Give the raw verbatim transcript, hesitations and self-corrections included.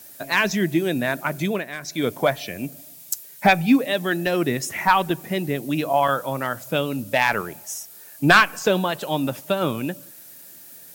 As you're doing that, I do want to ask you a question. Have you ever noticed how dependent we are on our phone batteries? Not so much on the phone,